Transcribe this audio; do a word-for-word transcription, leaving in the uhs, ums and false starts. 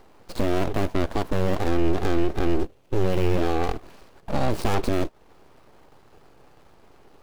So I got me a couple, and, and, and really uh, uh, started